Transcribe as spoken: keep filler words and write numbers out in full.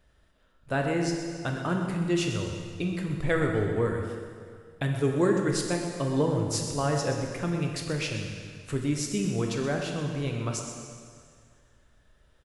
That is an unconditional, incomparable worth, and the word respect alone supplies a becoming expression for the esteem which a rational being must